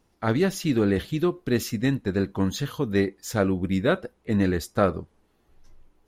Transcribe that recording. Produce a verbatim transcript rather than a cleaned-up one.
Había sido elegido presidente del Consejo de Salubridad en el estado.